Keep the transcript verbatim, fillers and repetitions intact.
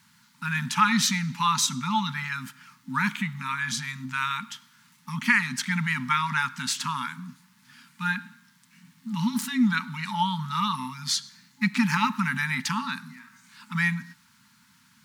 an enticing possibility of recognizing that, okay, it's going to be about at this time. But the whole thing that we all know is it could happen at any time. I mean,